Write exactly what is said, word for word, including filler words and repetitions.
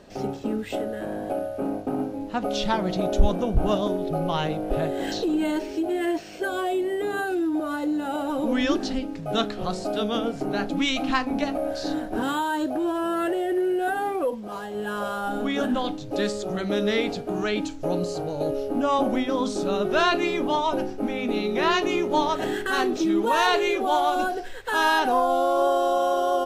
executioner. Have charity toward the world, my pet. Yes, yes, I know, my love. We'll take the customers that we can get. High born and low, my love. We'll not discriminate great from small. No, we'll serve anyone, meaning anyone, and, and to anyone at all.